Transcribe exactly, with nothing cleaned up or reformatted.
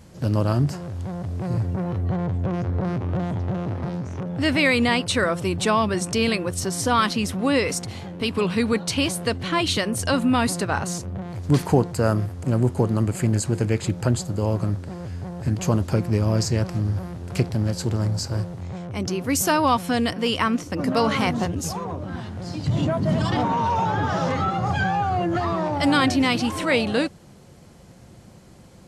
Ignorant. The very nature of their job is dealing with society's worst, people who would test the patience of most of us. We've caught, um, you know, we've caught a number of offenders where they've actually punched the dog and, and trying to poke their eyes out and kicked them, that sort of thing. So. And every so often, the unthinkable happens. In nineteen eighty-three, Luke